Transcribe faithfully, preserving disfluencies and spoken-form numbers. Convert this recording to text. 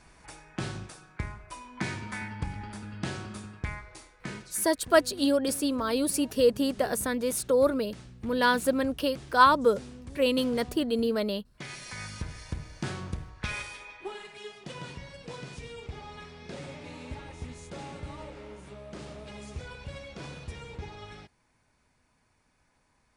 सचुपचु इहो ॾिसी मायूसी थिए थी त असांजे स्टोर में मुलाज़िमनि खे का बि ट्रेनिंग नथी ॾिनी वञे।